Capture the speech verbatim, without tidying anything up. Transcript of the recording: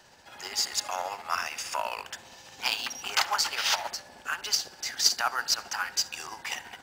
This is all my fault. Hey, it wasn't your fault. I'm just too stubborn sometimes. You can